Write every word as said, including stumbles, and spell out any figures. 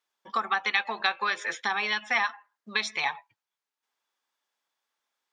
kor baterako gakoez eztabaidatzea bestea.